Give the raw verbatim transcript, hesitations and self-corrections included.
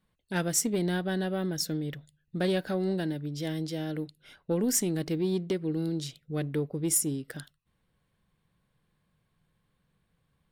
Abasibe n'abaana b'amasomero balya kawunga na bijanjaalo oluusi nga tebiyidde bulungi wadde okubisiika.